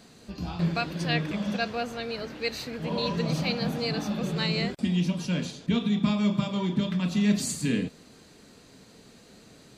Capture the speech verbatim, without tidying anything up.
Babcia, która była z nami od pierwszych dni, do dzisiaj nas nie rozpoznaje. pięćdziesiąt sześć. Piotr i Paweł, Paweł i Piotr Maciejewscy.